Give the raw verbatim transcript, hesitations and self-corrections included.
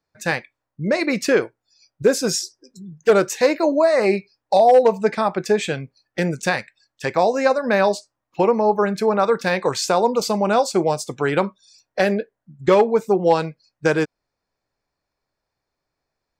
tank. Maybe two. This is going to take away all of the competition in the tank. Take all the other males, put them over into another tank, or sell them to someone else who wants to breed them, and go with the one that is